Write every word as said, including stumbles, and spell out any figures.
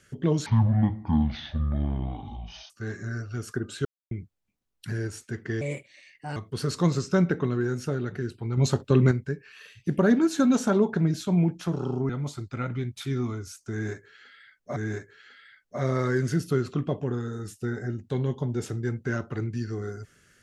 plausible que es una este, eh, descripción este, que uh, pues es consistente con la evidencia de la que disponemos actualmente. Y por ahí mencionas algo que me hizo mucho ruido, vamos a entrar bien chido, este, eh, uh, insisto, disculpa por este, el tono condescendiente aprendido. Eh.